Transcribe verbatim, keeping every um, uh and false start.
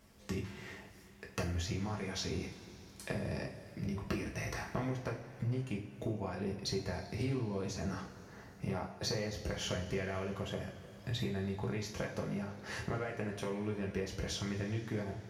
tämmöisiä marjaisia ää, niinku piirteitä. Mä muistan, että Niki kuvaili sitä hilloisena ja se espresso, en tiedä oliko se siinä niinku ristretton. Ja mä väitän, että se on ollut lyhyempi espresso, mitä nykyään